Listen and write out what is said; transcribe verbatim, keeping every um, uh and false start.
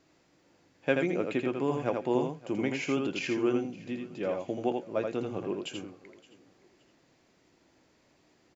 Having a capable helper to make sure the children did their homework lightened her load too.